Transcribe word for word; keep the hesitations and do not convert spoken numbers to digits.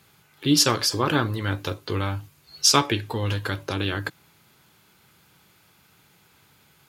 Lisaks varem nimetatule sapikoole Cataliaga